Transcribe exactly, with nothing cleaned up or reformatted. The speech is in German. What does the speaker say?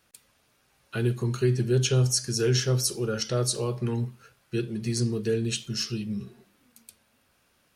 Eine konkrete Wirtschafts-, Gesellschafts- oder Staatsordnung wird mit diesem Modell nicht beschrieben.